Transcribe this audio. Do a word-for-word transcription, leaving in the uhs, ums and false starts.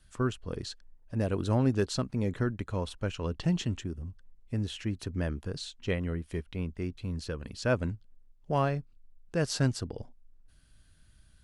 first place, and that it was only that something occurred to call special attention to them in the streets of Memphis, January fifteenth, eighteen seventy-seven, why, that's sensible.